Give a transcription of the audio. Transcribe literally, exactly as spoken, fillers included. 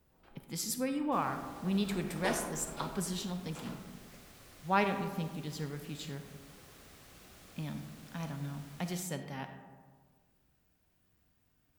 If this is where you are, we need to address this oppositional thinking. Why don't you think you deserve a future? Anne, I don't know. I just said that.